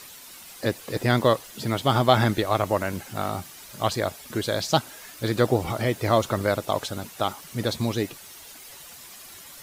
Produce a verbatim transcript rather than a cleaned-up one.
että et ihan kun siinä olisi vähän vähempi arvoinen ää, asia kyseessä. Ja sitten joku heitti hauskan vertauksen, että mitäs musiikki